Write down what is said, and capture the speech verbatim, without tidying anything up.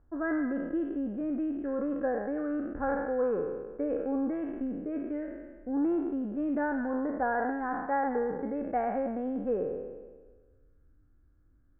One निक्की चीज़ें की चोरी करते हुए फड़ होए ते उनके खीते च उन्हीं चीज़ें का मुल तारने आस्ते लोचदे पैसे नहीं है।